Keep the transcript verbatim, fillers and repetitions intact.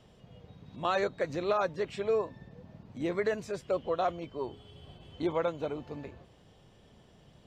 మా యొక్క జిల్లా అధ్యక్షులు ఎవిడెన్సెస్తో కూడా మీకు ఇవ్వడం జరుగుతుంది.